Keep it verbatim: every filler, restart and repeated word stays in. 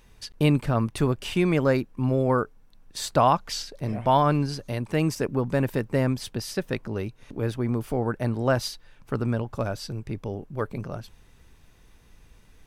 income to accumulate more stocks and yeah. bonds and things that will benefit them specifically as we move forward, and less for the middle class and people working class.